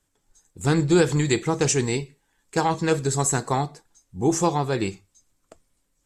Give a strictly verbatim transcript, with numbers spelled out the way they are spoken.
vingt-deux avenue des Plantagenêts, quarante-neuf, deux cent cinquante, Beaufort-en-Vallée